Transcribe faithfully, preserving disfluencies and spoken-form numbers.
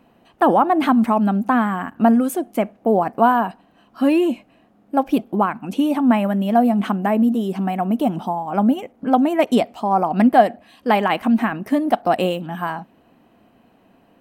แต่ว่ามันทำพร้อมน้ำตามันรู้สึกเจ็บปวดว่าเฮ้ยเราผิดหวังที่ทำไมวันนี้เรายังทำได้ไม่ดีทำไมเราไม่เก่งพอเราไม่เราไม่ละเอียดพอหรอมันเกิดหลายๆคำถามขึ้นกับตัวเองนะคะ